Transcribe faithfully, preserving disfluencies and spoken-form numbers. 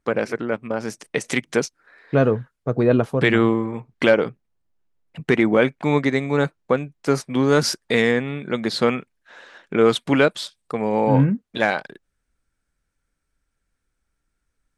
para hacerlas más est- estrictas, Claro, para cuidar la forma. pero claro, pero igual como que tengo unas cuantas dudas en lo que son los pull-ups, como Mm, la,